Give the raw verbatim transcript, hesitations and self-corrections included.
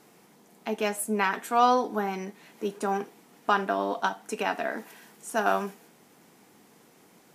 I guess, natural when they don't bundle up together. So